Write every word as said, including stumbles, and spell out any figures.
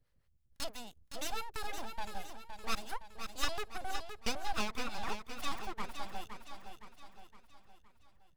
ఇది నిరంతరం ఉంటుంది మరియు ఎల్లప్పుడూ రెండు మార్గాలలో సహాయపడుతుంది.